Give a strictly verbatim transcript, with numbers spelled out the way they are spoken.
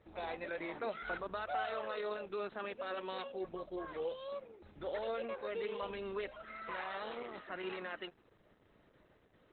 Kain nila dito. Pagbaba tayo ngayon doon sa may para mga kubo-kubo, doon pwedeng mamingwit ng sarili nating